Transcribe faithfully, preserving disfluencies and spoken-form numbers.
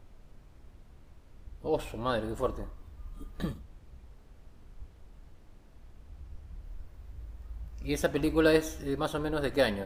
Oh, su madre, qué fuerte. ¿Y esa película es eh, más o menos de qué año?